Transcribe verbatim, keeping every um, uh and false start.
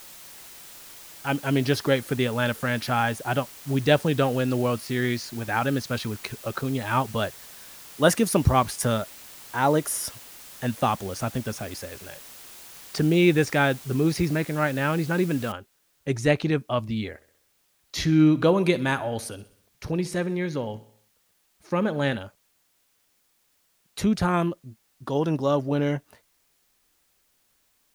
I, I mean, just great for the Atlanta franchise. I don't. We definitely don't win the World Series without him, especially with Acuna out. But let's give some props to Alex Anthopoulos. I think that's how you say his name. To me, this guy, the moves he's making right now, and he's not even done. Executive of the Year. To go and get Matt Olson, twenty-seven years old, from Atlanta, two-time Golden Glove winner.